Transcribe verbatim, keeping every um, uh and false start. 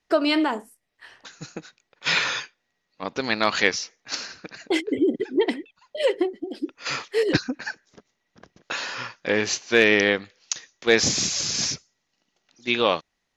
¿Comiendas? No te me enojes. Este, pues digo,